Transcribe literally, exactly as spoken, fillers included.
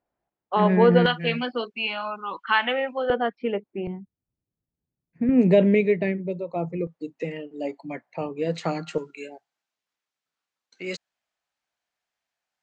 और हम्म बहुत ज्यादा हम्म हम्म फेमस होती है और खाने में भी बहुत ज्यादा अच्छी लगती है। हम्म, गर्मी के टाइम पे तो काफी लोग पीते हैं, लाइक मट्ठा हो गया, छाछ हो गया, तो ये